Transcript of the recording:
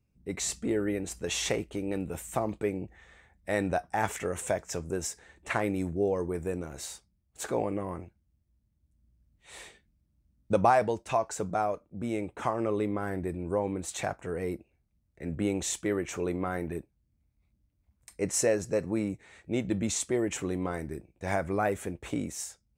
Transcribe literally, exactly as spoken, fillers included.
experience the shaking and the thumping and the after effects of this tiny war within us. What's going on? The Bible talks about being carnally minded in Romans chapter eight and being spiritually minded. It says that we need to be spiritually minded to have life and peace.